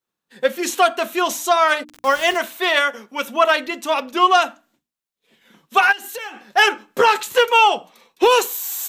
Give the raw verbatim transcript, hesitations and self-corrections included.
If you start to feel sorry or interfere with what I did to Abdullah, va a ser el próximo Hus!